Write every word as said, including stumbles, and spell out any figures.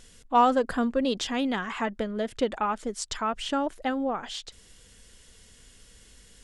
All the company china had been lifted off its top shelf and washed.